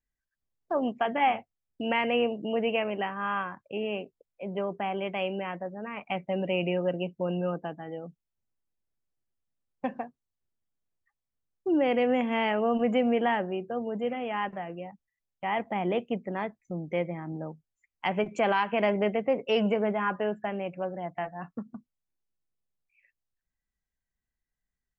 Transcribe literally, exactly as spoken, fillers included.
तो पता है मैंने मुझे क्या मिला, हाँ ये जो पहले टाइम में आता था ना, एफएम रेडियो करके फोन में होता था जो। मेरे में है वो, मुझे मिला अभी तो मुझे ना याद आ गया। यार पहले कितना सुनते थे हम लोग, ऐसे चला के रख देते थे एक जगह जहाँ पे उसका नेटवर्क रहता था।